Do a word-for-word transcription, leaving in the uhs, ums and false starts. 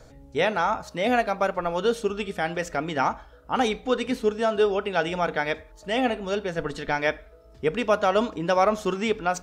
ஏன்னா ஸ்னேகனை கம்பேர் பண்ணும்போது ஸ்ருதிக்கு ஃபேன் பேஸ் கம்மி தான். ஆனால் இப்போதைக்கு ஸ்ருதி தான் வந்து ஓட்டிங் அதிகமாக இருக்காங்க. ஸ்னேகனுக்கு முதல் பேச பிடிச்சிருக்காங்க. எப்படி பார்த்தாலும் இந்த வாரம் ஸ்ருதி எப்படின்னா